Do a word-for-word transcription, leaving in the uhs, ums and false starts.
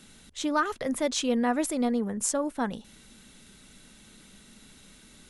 She laughed and said she had never seen anyone so funny.